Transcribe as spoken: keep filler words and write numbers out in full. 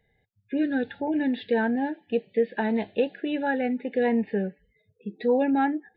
Für Neutronensterne gibt es eine äquivalente Grenze, die Tolman